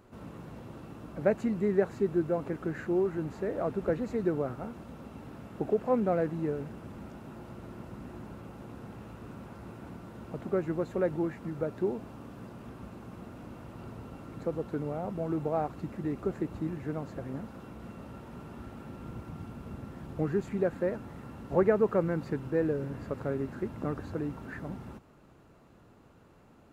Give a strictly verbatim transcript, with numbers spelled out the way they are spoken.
Va-t-il déverser dedans quelque chose? Je ne sais. En tout cas, j'essaie de voir. Il hein. faut comprendre dans la vie. Euh... En tout cas, je vois sur la gauche du bateau une sorte d'entonnoir. Bon, le bras articulé, que fait-il? Je n'en sais rien. Bon, je suis l'affaire. Regardons quand même cette belle centrale électrique dans le soleil couchant.